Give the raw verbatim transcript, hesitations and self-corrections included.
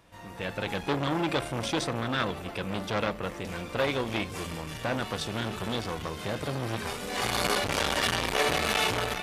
Un teatre que té una única funció setmanal i que en mitja hora pretén entrar i gaudir d'un món tan apassionant com és el del teatre musical.